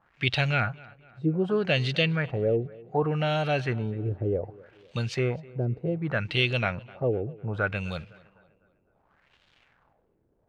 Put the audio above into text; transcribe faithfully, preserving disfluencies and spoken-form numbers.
बिथाङा जिगुजौ दाइनजिदाइन मायथाइयाव अरुणा राजेनि रेहायाव मोनसे दान्थे-बिदान्थे गोनां फावआव नुजादोंमोन।